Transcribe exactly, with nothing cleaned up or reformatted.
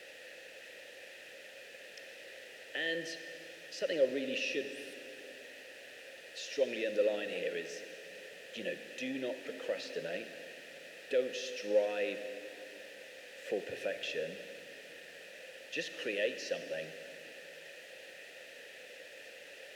And something I really should strongly underline here is, you know, do not procrastinate. Don't strive for perfection. Just create something.